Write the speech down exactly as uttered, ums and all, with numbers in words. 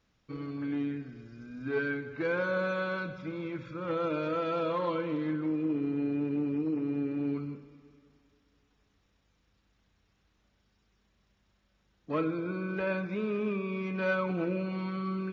لِلزَّكَاةِ فَاعِلُونَ وَالَّذِينَ هُمْ